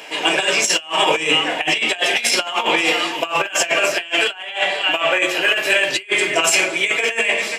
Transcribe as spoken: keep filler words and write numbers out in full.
अंदर जी सलाम होवे है जी चाची जी सलाम होवे बाबे ने सेक्टर स्टैंड ते लाया बाबे खड़े ने फिर जेब च दस रुपये कढे ने